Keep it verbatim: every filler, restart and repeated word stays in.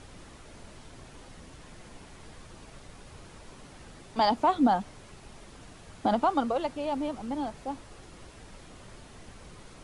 ما انا فاهمه، ما انا فاهمه، انا بقول لك هي هي مأمنه نفسها.